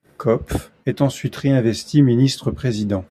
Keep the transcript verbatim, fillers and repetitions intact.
Kopff est ensuite réinvesti ministre-président.